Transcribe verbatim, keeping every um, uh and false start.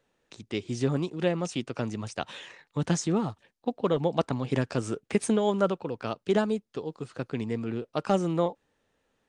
聞いて非常に羨ましいと感じました。私は心も股も開かず、鉄の女どころかピラミッド奥深くに眠る開かずの